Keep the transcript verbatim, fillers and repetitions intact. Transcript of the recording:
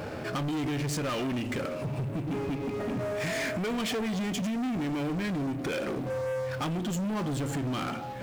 A minha igreja será única. Não acharei diante de mim, meu irmão Lutero. Há muitos modos de afirmar